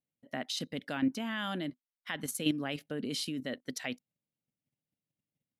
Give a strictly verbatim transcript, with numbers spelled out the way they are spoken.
that ship had gone down and had the same lifeboat issue that the Titanic.